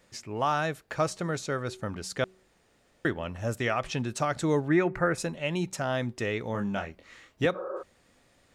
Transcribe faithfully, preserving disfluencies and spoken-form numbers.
Live customer service from Discover. Everyone has the option to talk to a real person anytime, day or night. Yep.